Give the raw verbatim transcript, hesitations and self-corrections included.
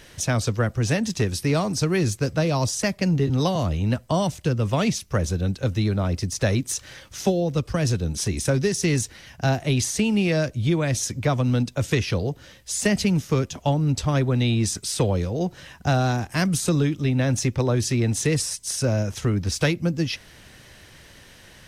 House of Representatives, the answer is that they are second in line after the Vice President of the United States for the presidency. So this is uh, a senior U S government official setting foot on Taiwanese soil. Uh, absolutely, Nancy Pelosi insists uh, through the statement that she